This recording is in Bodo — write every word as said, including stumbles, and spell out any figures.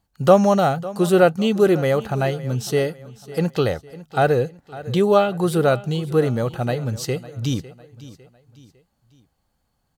दमनआ गुजरातनि बोरिमायाव थानाय मोनसे एन्क्लेव आरो दीउआ गुजरातनि बोरिमायाव थानाय मोनसे दिप।